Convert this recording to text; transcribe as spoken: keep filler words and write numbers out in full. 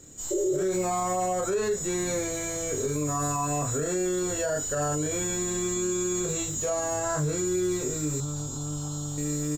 Inga reji inga he yakani hijahi